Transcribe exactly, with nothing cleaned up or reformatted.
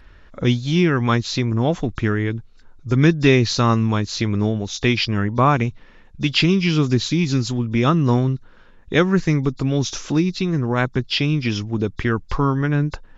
A year might seem an awful period, the midday sun might seem an almost stationary body, the changes of the seasons would be unknown, everything but the most fleeting and rapid changes would appear permanent,